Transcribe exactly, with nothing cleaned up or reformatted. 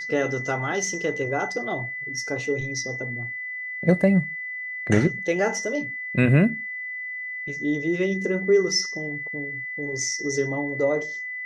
Tu quer adotar mais? Sim, quer ter gato ou não? Os cachorrinhos só tá bom. Eu tenho, acredito? Tem gatos também? Uhum. E, e vivem tranquilos com, com, com os, os irmãos dog.